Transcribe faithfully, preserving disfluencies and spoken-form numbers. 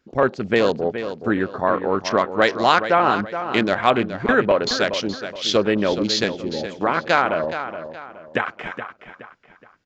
parts available for your car or truck, right? Locked On in their How Did You Hear About Us section, so they know we sent you. Rock Auto dot com.